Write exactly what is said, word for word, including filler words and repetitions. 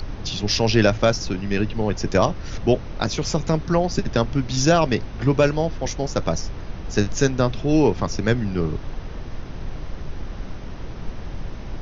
ils ont changé la face numériquement, et cetera. Bon, ah, sur certains plans, c'était un peu bizarre, mais globalement, franchement, ça passe. Cette scène d'intro, enfin, c'est même une